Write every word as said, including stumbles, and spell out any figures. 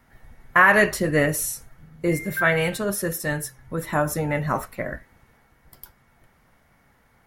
Added to this is the financial assistance with housing and health care.